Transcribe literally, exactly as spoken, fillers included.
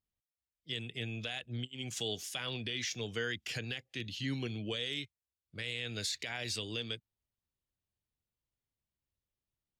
in in that meaningful, foundational, very connected human way, man, the sky's the limit.